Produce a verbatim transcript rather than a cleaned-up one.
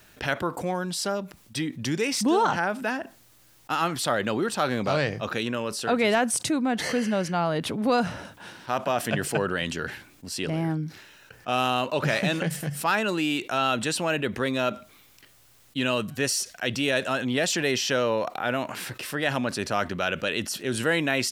peppercorn sub. Do do they still Blah. have that? I'm sorry. No, we were talking about. Oh, yeah. Okay, you know what, sir? Okay, that's too much Quiznos knowledge. Whoa. Hop off in your Ford Ranger. We'll see you Damn. later. Um, okay, and finally, uh, just wanted to bring up, you know, this idea on yesterday's show. I don't forget how much they talked about it, but it's it was very nice